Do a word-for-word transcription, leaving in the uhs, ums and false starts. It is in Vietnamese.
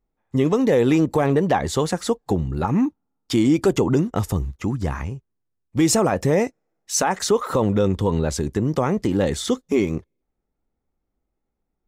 Những vấn đề liên quan đến đại số xác suất cùng lắm chỉ có chỗ đứng ở phần chú giải. Vì sao lại thế? Xác suất không đơn thuần là sự tính toán tỷ lệ xuất hiện